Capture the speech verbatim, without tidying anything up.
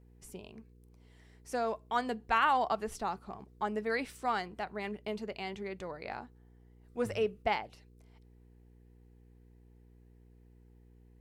seeing. So on the bow of the Stockholm, on the very front that ran into the Andrea Doria, was a bed.